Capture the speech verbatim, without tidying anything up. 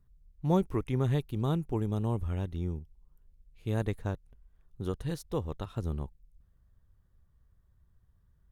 মই প্ৰতি মাহে কিমান পৰিমাণৰ ভাৰা দিওঁ সেয়া দেখাত যথেষ্ট হতাশাজনক।